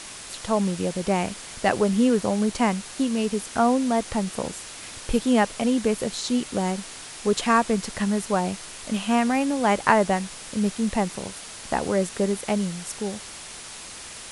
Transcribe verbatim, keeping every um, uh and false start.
told me the other day that when he was only ten, he made his own lead pencils, picking up any bits of sheet lead which happened to come his way, and hammering the lead out of them and making pencils that were as good as any in the school.